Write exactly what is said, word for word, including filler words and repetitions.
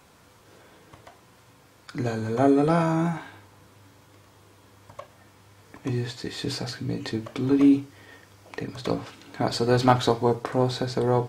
La la la la la. It's just asking me to bloody take my stuff. Right, so there's Microsoft Word Processor up.